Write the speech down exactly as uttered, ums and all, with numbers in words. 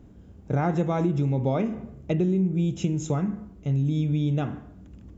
Rajabali Jumabhoy, Adelene Wee Chin Suan and Lee Wee Nam.